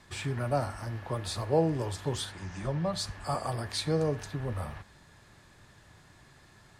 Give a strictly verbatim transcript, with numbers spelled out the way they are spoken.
Funcionarà en qualsevol dels dos idiomes a elecció del tribunal.